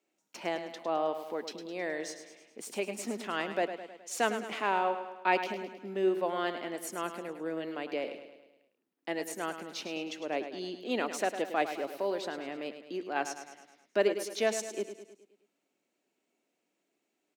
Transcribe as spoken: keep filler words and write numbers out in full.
ten, twelve, fourteen years. It's taken some time, but somehow I can move on and it's not going to ruin my day. And it's not going to change what I eat, you know, except if I feel full or something, I may eat less. But it's just, it,